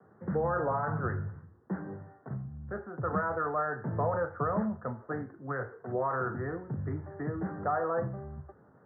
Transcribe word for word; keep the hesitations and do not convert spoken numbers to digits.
More laundry. This is the rather large bonus room, complete with water views, beach views, skylights,